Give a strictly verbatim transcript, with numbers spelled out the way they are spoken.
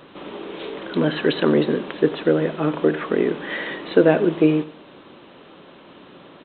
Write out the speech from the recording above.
unless for some reason it's, it's really awkward for you. So that would be